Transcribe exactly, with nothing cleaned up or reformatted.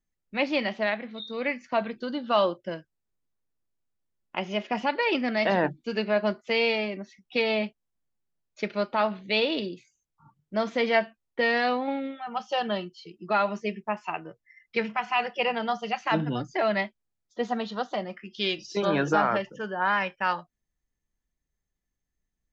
Imagina, você vai pro futuro, descobre tudo e volta. Aí você já fica sabendo, né? Tipo, É, tudo que vai acontecer, não sei o quê. Tipo, talvez não seja tão emocionante, igual você ir pro passado. Porque ir pro passado, querendo ou não, você já sabe o que uhum. aconteceu, né? Especialmente você, né? Que, que Sim, go- gosta de exato. estudar e tal.